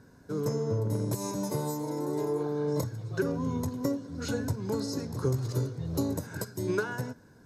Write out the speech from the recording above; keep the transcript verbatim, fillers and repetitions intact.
Друже музико,